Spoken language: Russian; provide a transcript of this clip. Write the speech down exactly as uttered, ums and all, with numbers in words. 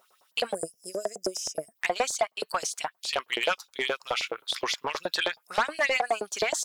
И мы, его ведущие, Олеся и Костя. Всем привет. Привет, наши слушать можно ли? Вам, наверное, интересно,